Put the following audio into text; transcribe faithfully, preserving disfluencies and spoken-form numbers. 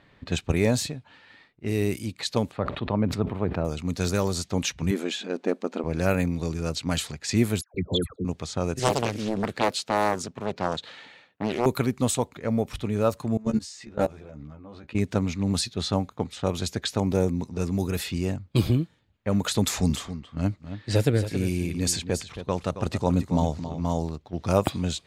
muita experiência e, e que estão de facto totalmente desaproveitadas. Muitas delas estão disponíveis até para trabalhar em modalidades mais flexíveis do que no passado. Exatamente, e o mercado está desaproveitadas. Eu acredito não só que é uma oportunidade como uma necessidade grande. Não é? Nós aqui estamos numa situação que, como tu sabes, esta questão da, da demografia uhum. é uma questão de fundo, fundo não é? Não é? Exatamente. E, e nesse aspecto Portugal está particularmente mal, mal, mal colocado, mas